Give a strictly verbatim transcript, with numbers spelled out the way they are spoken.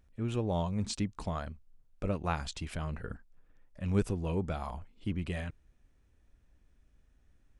It was a long and steep climb, but at last he found her, and with a low bow he began